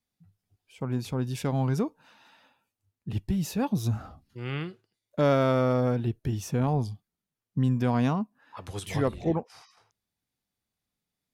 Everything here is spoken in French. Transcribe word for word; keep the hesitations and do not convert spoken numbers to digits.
sur les, sur les différents réseaux. Les Pacers mmh. euh, Les Pacers, mine de rien. Ah, Bruce tu Brown, as prolongé.